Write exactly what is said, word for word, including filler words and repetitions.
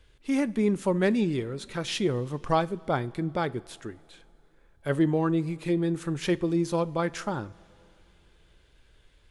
He had been for many years cashier of a private bank in Baggot Street. Every morning he came in from Chapelizod by tram.